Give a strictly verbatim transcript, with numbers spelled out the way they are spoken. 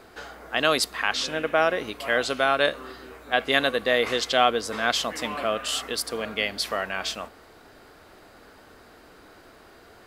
I know he's passionate about it. He cares about it. At the end of the day, his job as the national team coach is to win games for our national.